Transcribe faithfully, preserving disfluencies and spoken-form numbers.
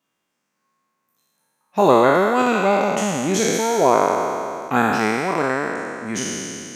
Hello everyone, welcome to Music for a While. I'm Jay Weber.